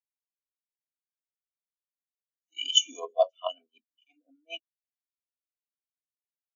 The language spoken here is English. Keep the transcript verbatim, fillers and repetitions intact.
The issue of autonomy became a major